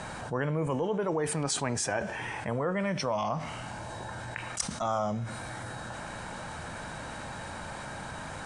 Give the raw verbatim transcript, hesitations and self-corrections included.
We're going to move a little bit away from the swing set, and we're going to draw um,